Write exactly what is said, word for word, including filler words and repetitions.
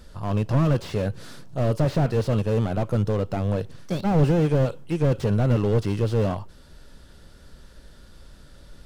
好，你同样的钱，呃，在下跌的时候你可以买到更多的单位。对，那我觉得一个一个简单的逻辑就是哦。